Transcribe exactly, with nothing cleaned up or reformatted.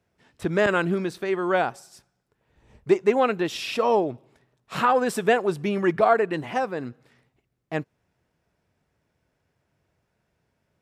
to men on whom his favor rests. They, they wanted to show how this event was being regarded in heaven. And